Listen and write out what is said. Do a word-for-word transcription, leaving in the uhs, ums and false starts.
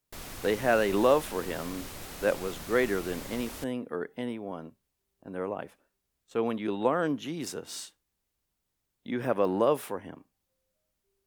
They had a love for him that was greater than anything or anyone in their life. So when you learn Jesus, you have a love for him.